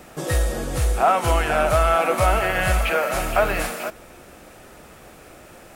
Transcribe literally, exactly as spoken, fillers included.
هوای اربعین که علی